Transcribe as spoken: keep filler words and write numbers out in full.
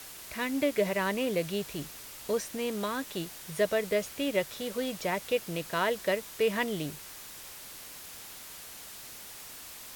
ठंड गहराने लगी थी, उसने माँ की ज़बरदस्ती रखी हुई जैकेट निकाल कर पेहन ली।